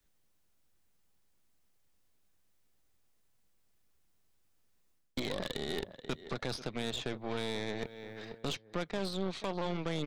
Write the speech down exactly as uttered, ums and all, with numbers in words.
Yeah, yeah, por acaso também achei bué. Eles por acaso falam bem